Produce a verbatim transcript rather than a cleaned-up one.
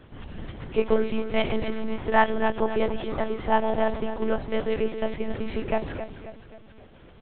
que consiste en suministrar una copia digitalizada de artículos de revistas científicas.